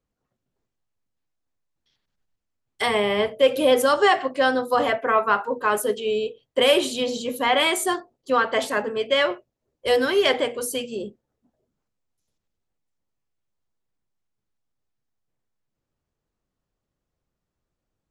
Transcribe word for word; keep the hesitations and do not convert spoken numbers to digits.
É, tem que resolver, porque eu não vou reprovar por causa de três dias de diferença que um atestado me deu. Eu não ia ter conseguido.